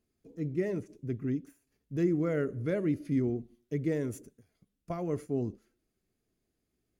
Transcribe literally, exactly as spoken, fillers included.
against the Greeks. They were very few against powerful